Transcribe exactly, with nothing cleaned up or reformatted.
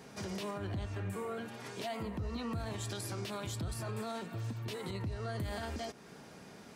Боль, это боль. Я не понимаю, что со мной, что со мной. Люди говорят,